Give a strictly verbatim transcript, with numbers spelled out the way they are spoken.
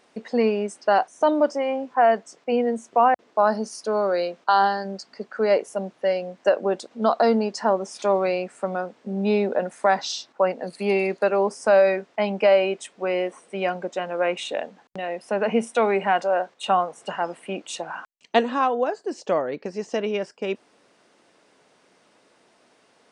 pleased that somebody had been inspired by his story and could create something that would not only tell the story from a new and fresh point of view, but also engage with the younger generation, you know, so that his story had a chance to have a future. And how was the story? Because you said he escaped.